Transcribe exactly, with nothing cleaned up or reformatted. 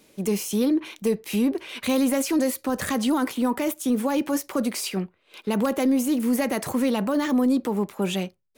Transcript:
De films, de pubs, réalisation de spots radio incluant casting, voix et post-production. La boîte à musique vous aide à trouver la bonne harmonie pour vos projets.